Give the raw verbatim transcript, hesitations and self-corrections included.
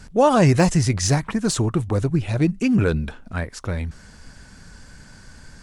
"Why, that is exactly the sort of weather we have in England," I exclaimed.